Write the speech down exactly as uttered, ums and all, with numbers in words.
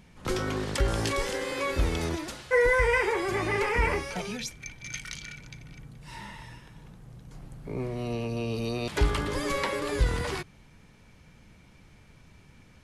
But here's... Mm.